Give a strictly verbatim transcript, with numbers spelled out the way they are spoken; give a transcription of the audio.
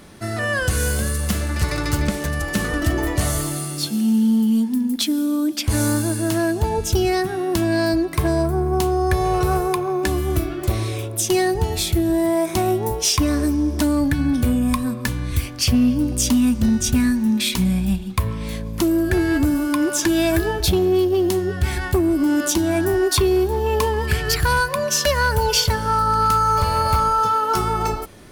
君住长江头，江水向东流，只见江水不见君，不见君。